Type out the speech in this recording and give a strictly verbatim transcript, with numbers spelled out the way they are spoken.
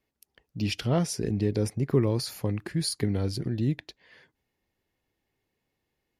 Die Straße, in der das Nikolaus-von-Kues-Gymnasium liegt,